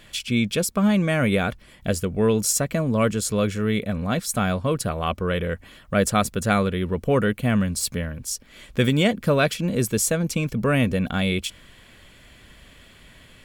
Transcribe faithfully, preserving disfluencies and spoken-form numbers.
just behind Marriott as the world's second-largest luxury and lifestyle hotel operator, writes hospitality reporter Cameron Spearance. The Vignette Collection is the seventeenth brand in I H G.